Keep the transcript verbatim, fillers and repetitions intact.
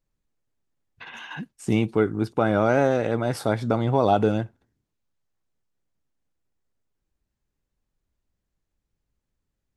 Sim, por, o espanhol é, é mais fácil de dar uma enrolada, né?